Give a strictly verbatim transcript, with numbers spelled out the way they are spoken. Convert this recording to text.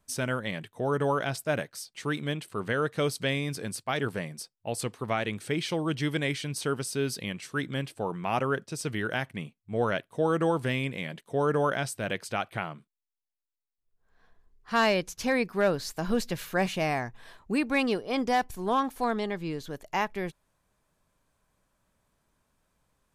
center and corridor aesthetics, treatment for varicose veins and spider veins, also providing facial rejuvenation services and treatment for moderate to severe acne. More at corridor vein and corridor aesthetics dot com. Hi, it's Terry Gross, the host of Fresh Air. We bring you in-depth, long-form interviews with actors.